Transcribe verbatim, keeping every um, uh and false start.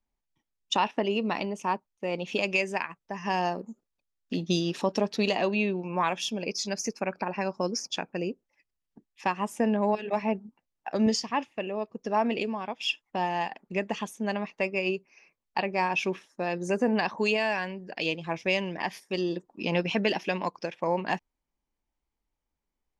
مش عارفة ليه، مع ان ساعات يعني في اجازة قعدتها يجي فترة طويلة قوي ومعرفش، ما لقيتش نفسي اتفرجت على حاجة خالص، مش عارفة ليه. فحاسة ان هو الواحد مش عارفة اللي هو كنت بعمل ايه، معرفش. فبجد حاسة ان انا محتاجة ايه، ارجع اشوف. بالذات ان اخويا عند يعني حرفيا مقفل، يعني هو بيحب الافلام اكتر، فهو مقفل.